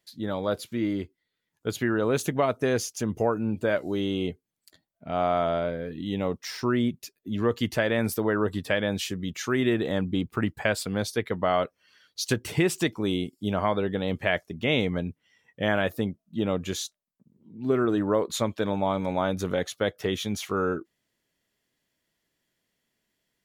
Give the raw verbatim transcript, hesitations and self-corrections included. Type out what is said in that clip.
you know, let's be let's be realistic about this. It's important that we, uh, you know, treat rookie tight ends the way rookie tight ends should be treated, and be pretty pessimistic about statistically, you know, how they're going to impact the game. And and I think, you know, just literally wrote something along the lines of expectations for